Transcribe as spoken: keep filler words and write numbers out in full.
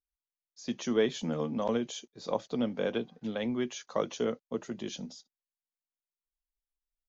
Situational knowledge is often embedded in language, culture, or traditions.